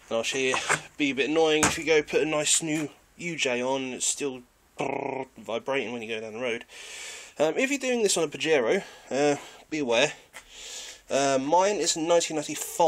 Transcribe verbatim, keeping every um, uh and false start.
And I'll show you, be a bit annoying if you go put a nice new U J on, it's still brrr, vibrating when you go down the road. Um, if you're doing this on a Pajero, uh, be aware, uh, mine is a nineteen ninety-five